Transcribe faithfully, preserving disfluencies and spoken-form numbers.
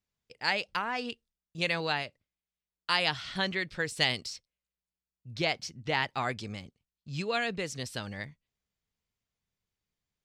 I, I, you know what? I a hundred percent get that argument. You are a business owner.